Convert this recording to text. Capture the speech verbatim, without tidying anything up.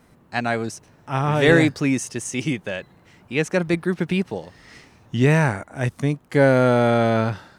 And I was uh, very yeah. pleased to see that you guys got a big group of people. Yeah, I think uh,